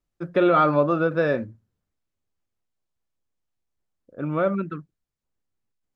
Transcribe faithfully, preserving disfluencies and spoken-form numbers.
نتكلم عن الموضوع ده تاني. المهم انت